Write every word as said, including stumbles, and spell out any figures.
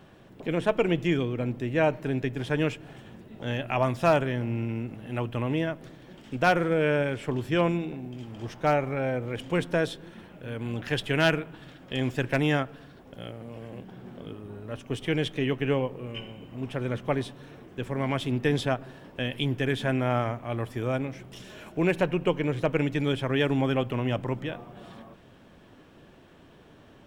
que nos ha permitido durante ya treinta y tres años eh, avanzar en, en autonomía, dar eh, solución, buscar eh, respuestas, eh, gestionar en cercanía eh, las cuestiones que yo creo, eh, muchas de las cuales de forma más intensa eh, interesan a, a los ciudadanos. Un estatuto que nos está permitiendo desarrollar un modelo de autonomía propia,